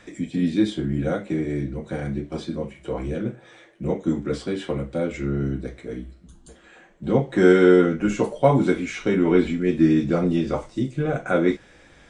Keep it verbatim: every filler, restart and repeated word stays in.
Utilisez celui-là qui est donc un des précédents tutoriels, donc que vous placerez sur la page d'accueil. Donc, euh, de surcroît, vous afficherez le résumé des derniers articles avec